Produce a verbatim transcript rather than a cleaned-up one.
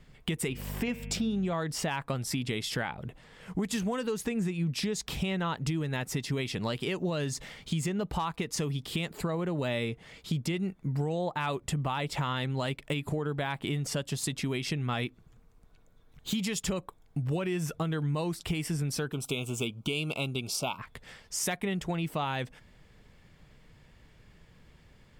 gets a fifteen-yard sack on C J Stroud, which is one of those things that you just cannot do in that situation. Like, it was, he's in the pocket, so he can't throw it away. He didn't roll out to buy time like a quarterback in such a situation might. He just took what is, under most cases and circumstances, a game-ending sack. Second and twenty-five.